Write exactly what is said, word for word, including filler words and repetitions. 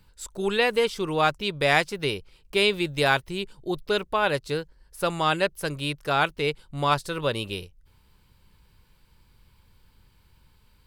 स्कूलै दे शुरुआती बैच दे केईं विद्यार्थी उत्तर भारत च सम्मानत संगीतकार ते मास्टर बनी गे।